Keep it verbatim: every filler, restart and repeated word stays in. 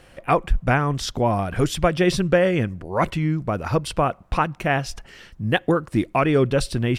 Outbound Squad, hosted by Jason Bay and brought to you by the HubSpot Podcast Network, the audio destination